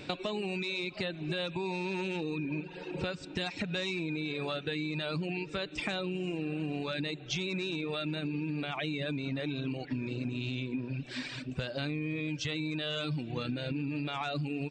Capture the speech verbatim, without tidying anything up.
قومي كذبون فافتح بيني وبينهم فتحا ونجني ومن معي من المؤمنين فأنجيناه ومن معه